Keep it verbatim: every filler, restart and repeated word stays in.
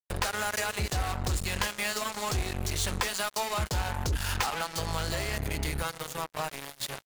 la realidad, pues tiene miedo a morir y se empieza a cobardar, hablando mal de ella, criticando su apariencia.